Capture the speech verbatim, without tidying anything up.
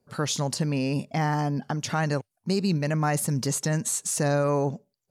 personal to me, and I'm trying to maybe minimize some distance. So